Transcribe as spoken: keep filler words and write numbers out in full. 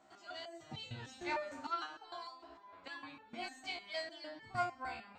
to this speech. It was awful that we missed it in the program.